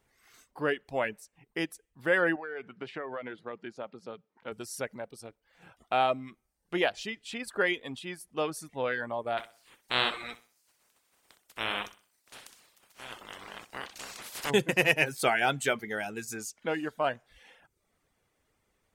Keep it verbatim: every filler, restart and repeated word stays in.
Great points. It's very weird that the showrunners wrote this episode, or this second episode. Um, but yeah, she she's great, and she's Lois's lawyer and all that. Sorry, I'm jumping around. This is no, you're fine.